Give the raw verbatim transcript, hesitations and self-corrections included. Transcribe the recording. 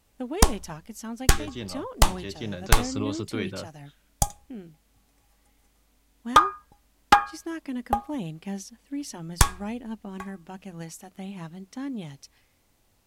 The way they talk, it sounds like they don't know each other. That they're new to each other. Hmm. Well, she's not gonna complain, because threesome is right up on her bucket list that they haven't done yet.